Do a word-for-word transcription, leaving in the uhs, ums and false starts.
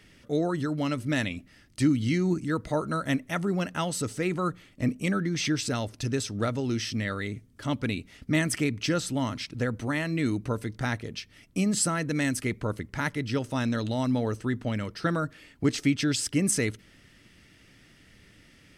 Or you're one of many. Do you, your partner, and everyone else a favor and introduce yourself to this revolutionary company. Manscaped just launched their brand new Perfect Package. Inside the Manscaped Perfect Package, you'll find their Lawnmower three point oh trimmer, which features skin-safe